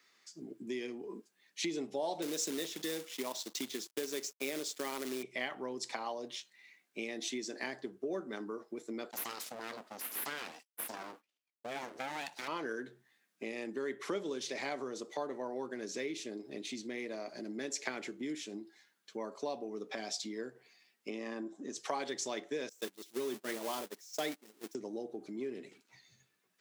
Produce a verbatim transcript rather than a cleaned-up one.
the she's involved in this initiative. She also teaches physics and astronomy at Rhodes College, and she's an active board member with the Memphis Astronomical Society. So we are very honored and very privileged to have her as a part of our organization, and she's made a, an immense contribution to our club over the past year. And it's projects like this that just really bring a lot of excitement into the local community.